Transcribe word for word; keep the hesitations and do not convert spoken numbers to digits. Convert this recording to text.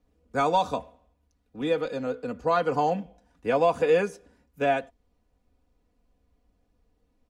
The halacha, we have a, in, a, in a private home, the halacha is that